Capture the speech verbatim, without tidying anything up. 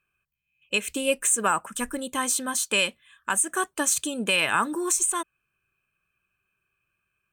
エフティーエックス は顧客に対しまして、預かった資金で暗号資産